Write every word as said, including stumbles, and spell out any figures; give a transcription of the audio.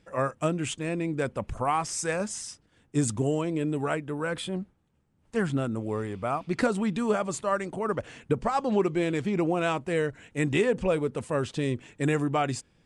are understanding that the process is going in the right direction, there's nothing to worry about because we do have a starting quarterback. The problem would have been if he'd have went out there and did play with the first team and everybody's